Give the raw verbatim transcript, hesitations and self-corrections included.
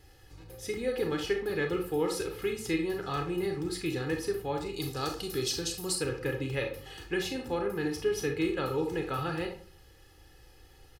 Syria के मशरिक में rebel force free Syrian army ने रूस की जानिब से फौजी इमदाद की पेशकश मुस्तरद कर दी है। रशियन फॉरेन मिनिस्टर सर्गेई लारोव ने कहा है